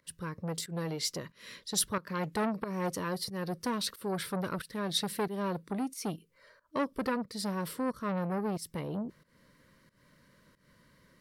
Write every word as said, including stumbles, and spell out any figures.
sprak met journalisten. Ze sprak haar dankbaarheid uit naar de taskforce van de Australische federale politie. Ook bedankte ze haar voorganger Maurice Payne